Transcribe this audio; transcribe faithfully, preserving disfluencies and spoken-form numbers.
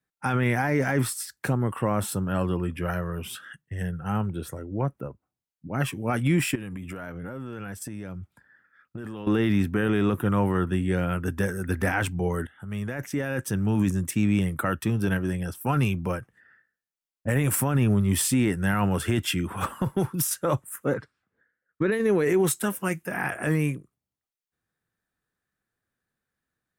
I mean, I I've come across some elderly drivers, and I'm just like, what the? Why should why you shouldn't be driving? Other than I see um little old ladies barely looking over the uh the da- the dashboard. I mean, that's yeah, that's in movies and T V and cartoons and everything. That's funny, but it ain't funny when you see it and they almost hit you. so, but but anyway, it was stuff like that. I mean.